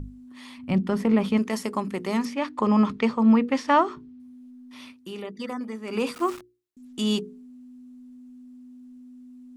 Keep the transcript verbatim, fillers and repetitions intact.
Entonces la gente hace competencias con unos tejos muy pesados y lo tiran desde lejos y